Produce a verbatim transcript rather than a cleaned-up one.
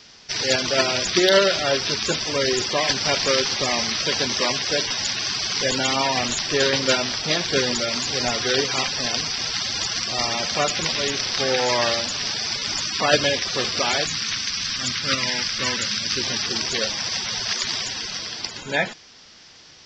And uh, here I just simply salt and peppered some chicken drumsticks, and now I'm searing them, pan searing them in a very hot pan, uh, approximately for five minutes per side until golden, as you can see here. Next,